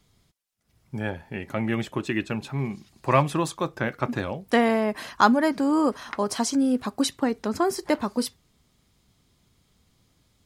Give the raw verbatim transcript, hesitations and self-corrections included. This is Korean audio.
네, 이 강병식 코치에게 좀 참 보람스러웠을 것 같아요. 네, 아무래도 어, 자신이 받고 싶어 했던 선수 때 받고 싶